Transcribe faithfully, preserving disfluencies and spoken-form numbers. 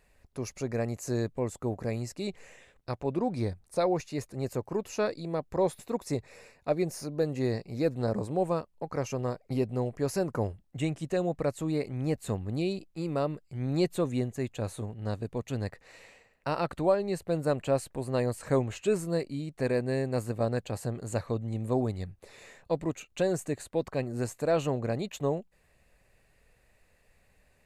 tuż przy granicy polsko-ukraińskiej, a po drugie, całość jest nieco krótsza i ma prostą instrukcję, a więc będzie jedna rozmowa okraszona jedną piosenką. Dzięki temu pracuję nieco mniej i mam nieco więcej czasu na wypoczynek. A aktualnie spędzam czas poznając Chełmszczyznę i tereny nazywane czasem zachodnim Wołyniem. Oprócz częstych spotkań ze Strażą Graniczną,